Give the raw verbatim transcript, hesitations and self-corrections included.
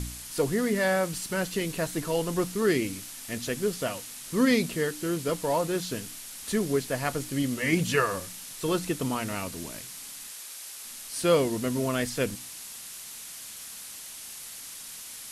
So here we have Smash Chain Casting Call number three, and check this out, three characters up for audition, two of which that happens to be major. So let's get the minor out of the way. So remember when I said